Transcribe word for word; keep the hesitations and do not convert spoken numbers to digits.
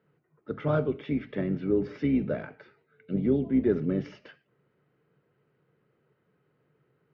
The tribal chieftains will see that, and you'll be dismissed.